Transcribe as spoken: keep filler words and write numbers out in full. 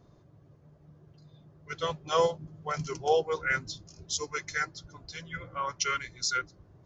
We don't know when the war will end, so we can't continue our journey, he said.